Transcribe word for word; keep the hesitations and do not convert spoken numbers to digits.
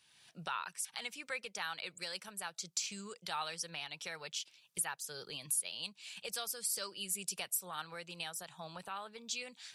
box. And if you break it down, it really comes out to two dollars a manicure, which is absolutely insane. It's also so easy to get salon-worthy nails at home with Olive and June.